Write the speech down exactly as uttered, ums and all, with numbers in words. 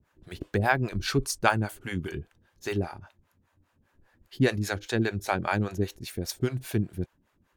mich bergen im Schutz deiner Flügel. Selah. Hier an dieser Stelle im Psalm einundsechzig, Vers fünf finden wir